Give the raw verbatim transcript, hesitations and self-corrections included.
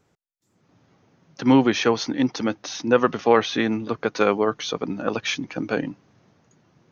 The movie shows an intimate, never-before-seen look at the works of an election campaign.